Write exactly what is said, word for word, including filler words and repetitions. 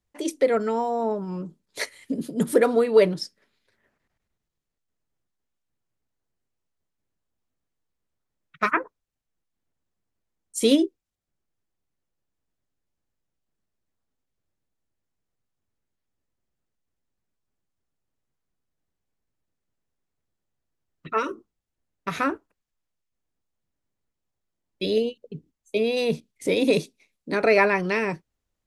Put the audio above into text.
gratis, pero no, no fueron muy buenos. Ajá. Sí, ajá, ajá. Sí, sí, sí, no regalan nada.